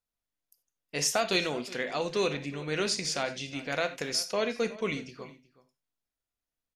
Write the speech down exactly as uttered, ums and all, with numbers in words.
È stato inoltre autore di numerosi saggi di carattere storico e politico.